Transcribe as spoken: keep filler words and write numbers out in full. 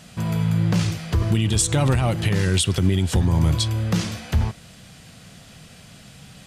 when you discover how it pairs with a meaningful moment.